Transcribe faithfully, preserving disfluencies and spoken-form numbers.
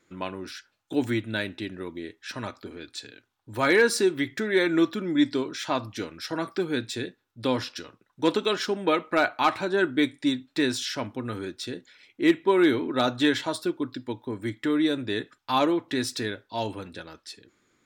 মানুষ Covid nineteen রোগে শনাক্ত হয়েছে। ভাইরাসে ভিক্টোরিয়ায় নতুন মৃত সাতজন, শনাক্ত হয়েছে দশ জন। গতকাল সোমবার প্রায় আট হাজার ব্যক্তির টেস্ট সম্পন্ন হয়েছে। এরপরেও রাজ্যের স্বাস্থ্য কর্তৃপক্ষ ভিক্টোরিয়ানদের আরও টেস্টের আহ্বান জানাচ্ছে।